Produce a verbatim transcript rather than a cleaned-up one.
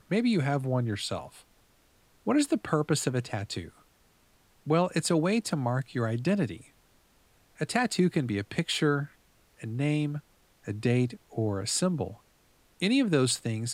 Maybe you have one yourself. What is the purpose of a tattoo? Well, it's a way to mark your identity. A tattoo can be a picture, a name, a date, or a symbol. Any of those things